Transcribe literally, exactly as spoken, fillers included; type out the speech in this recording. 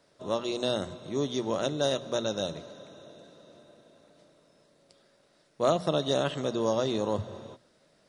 وغناه يوجب أن لا يقبل ذلك. وأخرج أحمد وغيره